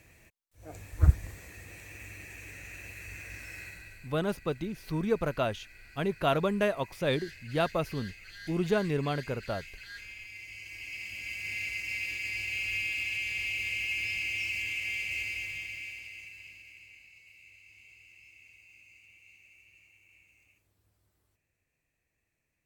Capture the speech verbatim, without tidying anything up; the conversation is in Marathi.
वनस्पती सूर्यप्रकाश आणि कार्बन डाय ऑक्साईड यापासून ऊर्जा निर्माण करतात.